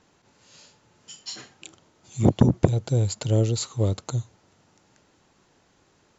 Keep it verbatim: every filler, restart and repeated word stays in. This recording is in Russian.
ютуб пятая стража схватка